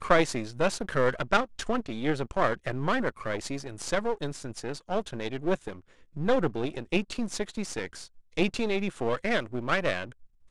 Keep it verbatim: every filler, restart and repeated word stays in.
crises thus occurred about twenty years apart, and minor crises in several instances alternated with them, notably in eighteen sixty-six, eighteen eighty-four, and, we might add,